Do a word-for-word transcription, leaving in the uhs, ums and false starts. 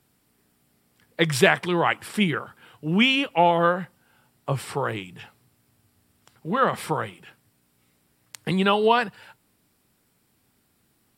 Exactly right, fear. We are afraid. We're afraid. And you know what?